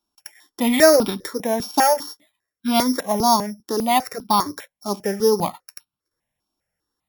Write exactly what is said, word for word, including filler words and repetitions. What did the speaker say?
The road to the south runs along the left bank of the river.